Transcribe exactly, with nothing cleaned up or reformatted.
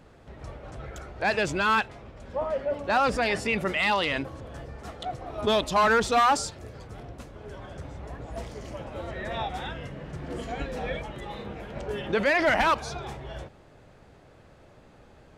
That does not, that looks like a scene from Alien. Little tartar sauce. The vinegar helps.